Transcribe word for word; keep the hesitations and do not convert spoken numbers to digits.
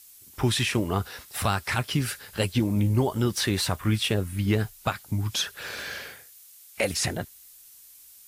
positioner fra Kharkiv-regionen i nord ned til Zaporizhzhia via Bakhmut. Alexander,